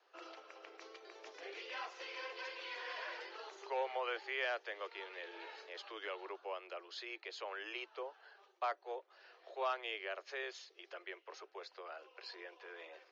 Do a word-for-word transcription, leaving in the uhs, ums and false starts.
Como decía, tengo aquí en el estudio al grupo Andalusí, que son Lito, Paco, Juan y Garcés, y también, por supuesto, al presidente de,